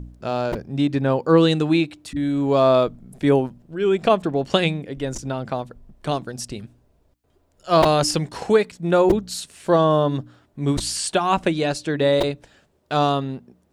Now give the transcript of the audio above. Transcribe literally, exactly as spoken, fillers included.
uh, need to know early in the week to uh, feel really comfortable playing against a non-conference team. Uh, some quick notes from Mustafa yesterday. Um,